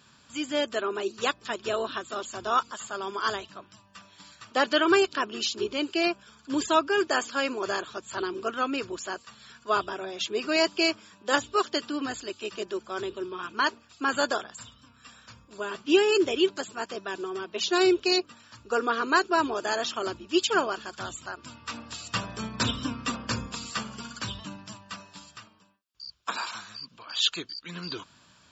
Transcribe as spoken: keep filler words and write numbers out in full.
عزیز درامه یک قریه و هزار صدا، السلام علیکم. در درامه قبلی شنیدین که موسیگل دستهای مادر خود صنمگل را می بوسد و برایش می گوید که دستپخت تو مثل کیک دکان گل محمد مزه‌دار است. و بیایین در این قسمت برنامه بشنویم که گل محمد و مادرش خاله بیبی چرا ورخطا هستند. باش که ببینم دو